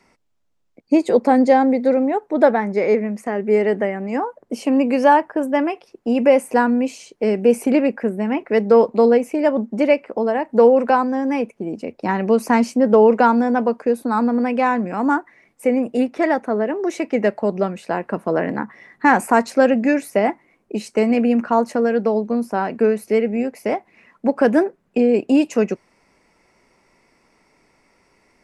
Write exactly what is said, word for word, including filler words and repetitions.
Hiç utanacağın bir durum yok. Bu da bence evrimsel bir yere dayanıyor. Şimdi güzel kız demek iyi beslenmiş, e, besili bir kız demek ve do- dolayısıyla bu direkt olarak doğurganlığını etkileyecek. Yani bu sen şimdi doğurganlığına bakıyorsun anlamına gelmiyor ama senin ilkel ataların bu şekilde kodlamışlar kafalarına. Ha saçları gürse, işte ne bileyim kalçaları dolgunsa, göğüsleri büyükse bu kadın e, iyi çocuk